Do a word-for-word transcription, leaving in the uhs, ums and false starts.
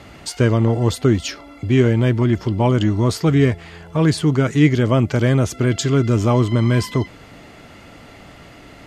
Stevanu Ostojiću. Bio je najbolji fudbaler Jugoslavije, ali su ga igre van terena sprečile da zauzme mesto